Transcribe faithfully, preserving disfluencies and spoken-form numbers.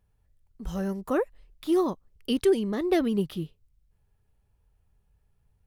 ভয়ংকৰ? কিয়? এইটো ইমান দামী নেকি?